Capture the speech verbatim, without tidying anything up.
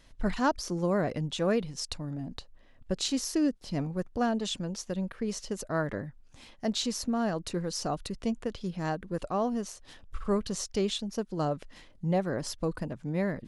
Perhaps Laura enjoyed his torment, but she soothed him with blandishments that increased his ardor, and she smiled to herself to think that he had, with all his protestations of love, never spoken of marriage.